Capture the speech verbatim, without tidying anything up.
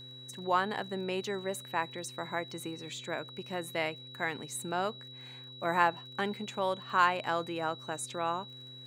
one of the major risk factors for heart disease or stroke because they currently smoke or have uncontrolled high L D L cholesterol